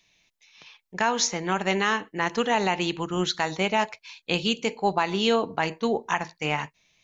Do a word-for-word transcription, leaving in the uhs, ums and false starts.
Gauzen ordena naturalari buruz galderak egiteko balio baitu arteak.